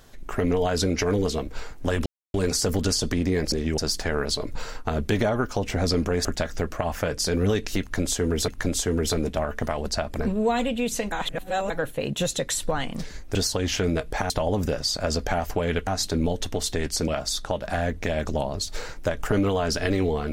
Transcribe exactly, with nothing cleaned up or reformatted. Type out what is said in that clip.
criminalizing journalism, labeling civil disobedience in the U S as terrorism. Uh, big agriculture has embraced protect their profits and really keep consumers consumers in the dark about what's happening. Why did you think geography? Just explain. The legislation that passed all of this as a pathway to pass in multiple states in the U S called ag-gag laws that criminalize anyone